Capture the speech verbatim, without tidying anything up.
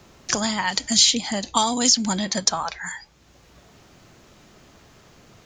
glad, as she had always wanted a daughter.